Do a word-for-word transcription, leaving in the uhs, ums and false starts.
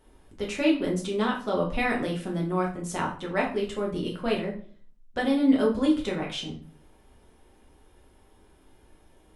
The trade winds do not flow apparently from the north and south directly toward the equator, but in an oblique direction.